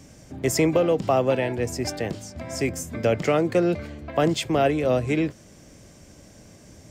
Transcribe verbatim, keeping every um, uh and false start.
a symbol of power and resistance. six. The Tranquil Panchmari, a hill